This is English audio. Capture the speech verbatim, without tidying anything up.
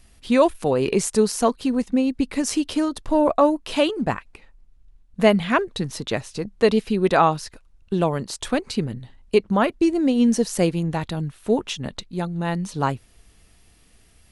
Hyofoy is still sulky with me because he killed poor old Caneback." Then Hampton suggested that if he would ask Lawrence Twentyman, it might be the means of saving that unfortunate young man's life.